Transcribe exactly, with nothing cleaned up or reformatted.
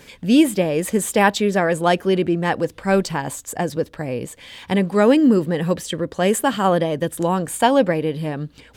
These days, his statues are as likely to be met with protests as with praise, and a growing movement hopes to replace the holiday that's long celebrated him